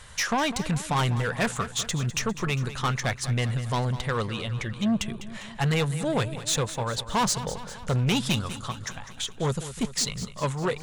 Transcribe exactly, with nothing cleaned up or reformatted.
try to confine their efforts to interpreting the contracts men have voluntarily entered into, and they avoid, so far as possible, the making of contracts or the fixing of rates.